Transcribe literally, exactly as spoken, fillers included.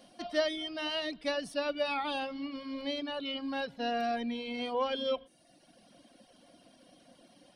آتيناك سبعا من المثاني والقرآن